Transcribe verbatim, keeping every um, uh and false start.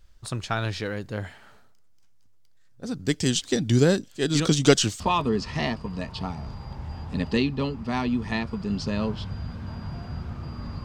Some China shit right there. That's a dictatorship. You can't do that. You just because you, you got your father is half of that child, and if they don't value half of themselves,